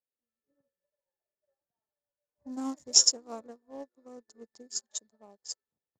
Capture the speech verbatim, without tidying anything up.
финал фестиваля вобла две тысячи двадцать